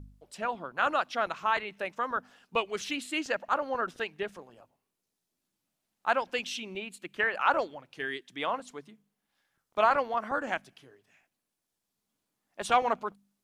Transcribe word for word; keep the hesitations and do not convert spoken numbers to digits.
tell her. Now, I'm not trying to hide anything from her, but if she sees that, I don't want her to think differently of them. I don't think she needs to carry it. I don't want to carry it, to be honest with you. But I don't want her to have to carry that. And so I want to protect